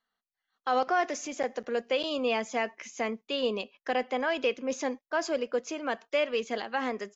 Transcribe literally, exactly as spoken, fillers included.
Avokaados sisaldab proteiini ja seaksantiini, karotenoidid, mis on kasulikud silmade tervisele, vähendades